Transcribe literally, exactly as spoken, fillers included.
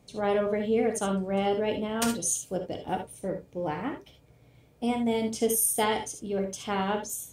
It's right over here. It's on red right now. Just flip it up for black. And then to set your tabs